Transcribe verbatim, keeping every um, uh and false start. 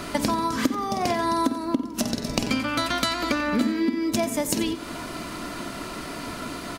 Mmh, just so sweet.